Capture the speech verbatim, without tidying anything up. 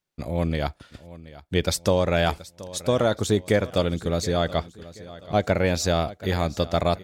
on ja, on ja niitä storeja. Storeja kun siinä kertoo, niin kyllä siinä aika, aika riensi ja ihan tota rat,